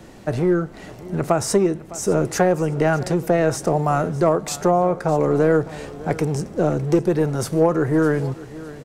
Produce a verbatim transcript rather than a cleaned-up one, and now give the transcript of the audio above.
Right here, and if I see it uh, traveling down too fast on my dark straw color there, I can uh, dip it in this water here and